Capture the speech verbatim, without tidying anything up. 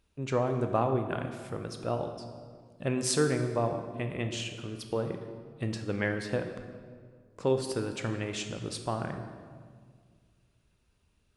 drawing the Bowie knife from its belt and inserting about an inch of its blade into the mare's hip, close to the termination of the spine.